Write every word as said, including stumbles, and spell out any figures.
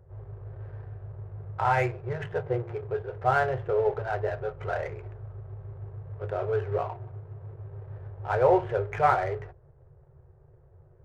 I used to think it was the finest organ I'd ever played, but I was wrong. I also tried